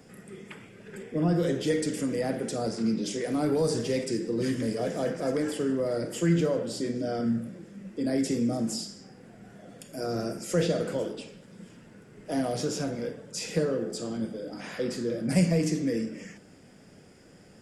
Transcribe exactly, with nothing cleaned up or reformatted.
When I got ejected from the advertising industry, and I was ejected, believe me, I, I, I went through uh, three jobs in um, in eighteen months, uh, fresh out of college, and I was just having a terrible time of it. I hated it, and they hated me.